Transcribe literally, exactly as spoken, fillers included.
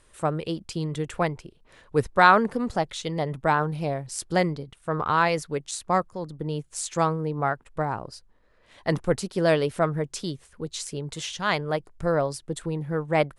from eighteen to twenty, with brown complexion and brown hair, splendid, from eyes which sparkled beneath strongly marked brows, and particularly from her teeth, which seemed to shine like pearls between her red